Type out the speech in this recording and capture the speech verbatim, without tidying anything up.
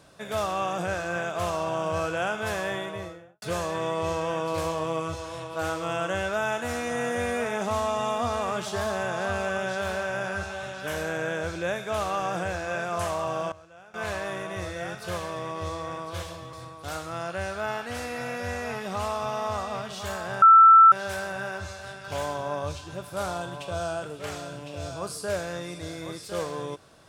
گاه عالمین تو قمر بنی هاشم قبل گاه عالمین تو قمر بنی هاشم کاش فل کرده حسینی تو